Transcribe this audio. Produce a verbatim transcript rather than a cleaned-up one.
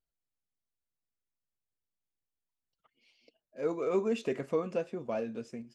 Eu, eu gostei, que foi um desafio válido, assim.